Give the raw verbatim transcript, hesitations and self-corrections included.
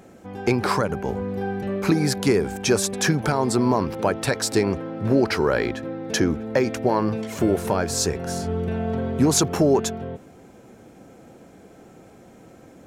Incredible. Please give just two pounds a month by texting WaterAid to eight one four five six. Your support